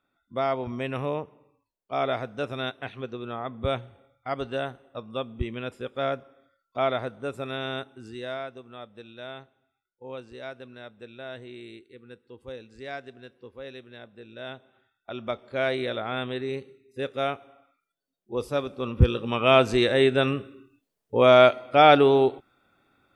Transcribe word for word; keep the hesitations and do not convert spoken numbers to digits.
باب منه قال حدثنا أحمد بن عبة عبدة الضبي من الثقات قال حدثنا زياد بن عبد الله هو زياد بن عبد الله ابن الطفيل زياد بن الطفيل بن عبد الله البكائي العامري ثقة وثبت في المغازي أيضا. وقالوا